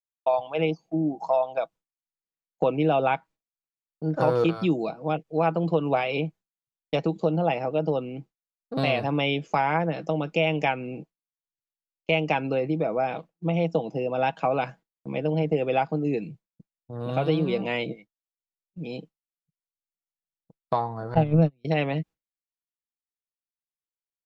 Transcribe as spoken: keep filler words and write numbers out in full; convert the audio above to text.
ครองไม่ได้คู่ครองกับคนที่เรารักเขาคิดอยู่อ่ะว่าว่าต้องทนไหวจะทุกข์ทนเท่าไหร่เขาก็ทนแต่ทำไมฟ้าเนี่ยต้องมาแกล้งกันแกล้งกันโดยที่แบบว่าไม่ให้ส่งเธอมารักเขาล่ะทำไมต้องให้เธอไปรักคนอื่นเขาจะอยู่ยังไงนี้ตองเลยใช่ไหมใช่ไหม